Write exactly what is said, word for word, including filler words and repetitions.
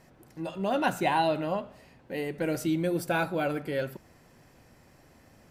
No, no demasiado, ¿no? Eh, pero sí me gustaba jugar de que al